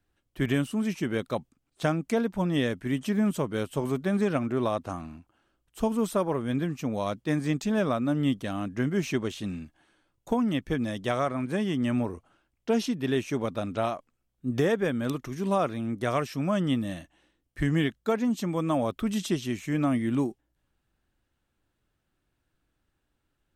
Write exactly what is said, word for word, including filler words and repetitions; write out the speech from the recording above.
Turin Sungsi Chubekap, Chang California Pirichidin Sobe, Sokzo Tenzi Rangdu Latang, Sokzo Sabor Vendim Chungwa, Tenzin Tine La Namni Kyang, Drumbu Shubashin, Konye Pepne, Gagaranze Yemur, Tashi Dile Shubatandra, Debe Melu Tujularing, Gagar Shumanine, Pumir Karin Chimbonawa Tujicheshi Shunang Yulu.